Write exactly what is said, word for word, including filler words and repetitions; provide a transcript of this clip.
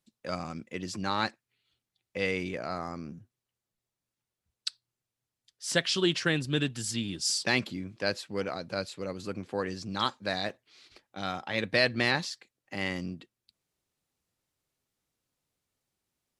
Um, it is not a um, sexually transmitted disease. Thank you. That's what I, that's what I was looking for. It is not that. Uh, I had a bad mask, and